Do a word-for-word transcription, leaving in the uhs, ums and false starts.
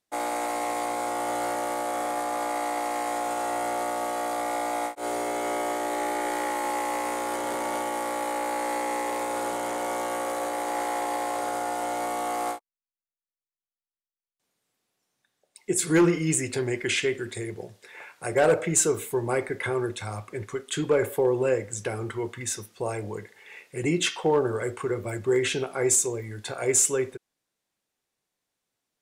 It's really easy to make a shaker table. I got a piece of Formica countertop and put two by four legs down to a piece of plywood. At each corner I put a vibration isolator to isolate the